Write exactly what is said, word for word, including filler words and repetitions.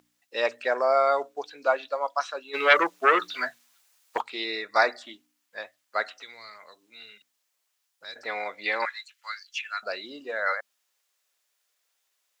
é aquela oportunidade de dar uma passadinha no aeroporto, né? Porque vai que, né? Vai que tem uma, algum, né? Tem um avião ali que pode tirar da ilha.